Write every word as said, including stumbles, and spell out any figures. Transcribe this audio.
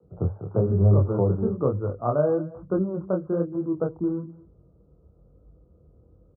To się zgodzę, ale to nie jest tak, że jakby był takim